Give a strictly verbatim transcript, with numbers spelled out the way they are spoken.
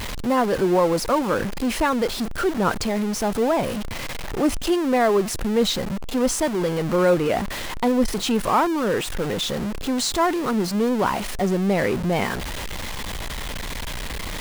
Now that the war was over, he found that he could not tear himself away. With King Merowig's permission, he was settling in Barodia, and with the Chief Armorer's permission, he was starting on his new life as a married man.